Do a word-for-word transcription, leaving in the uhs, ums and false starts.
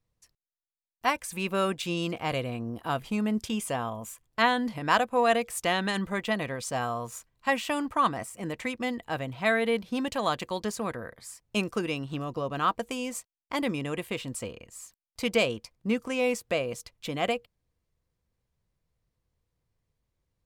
Ex vivo gene editing of human T cells and hematopoietic stem and progenitor cells has shown promise in the treatment of inherited hematological disorders, including hemoglobinopathies and immunodeficiencies. To date, nuclease-based genetic